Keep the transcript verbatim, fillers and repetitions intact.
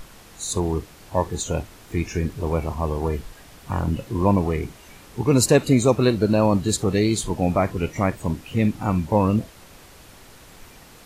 Soul Orchestra featuring Loetta Holloway and Runaway. We're going to step things up a little bit now on Disco Days. We're going back with a track from Kim and Burren.